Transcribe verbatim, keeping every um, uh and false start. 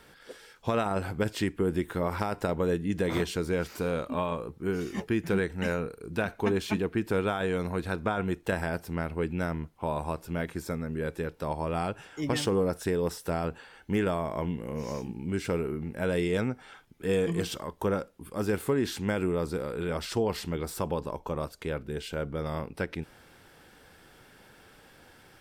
halál becsípődik a hátában egy ideg, és azért a Peteréknél dekkol, és így a Peter rájön, hogy hát bármit tehet, mert hogy nem halhat meg, hiszen nem jöhet érte a halál. Igen. Hasonlóra céloztál Mila a, a műsor elején, uh-huh. és akkor azért föl is merül az, a sors meg a szabad akarat kérdése ebben a tekintetben.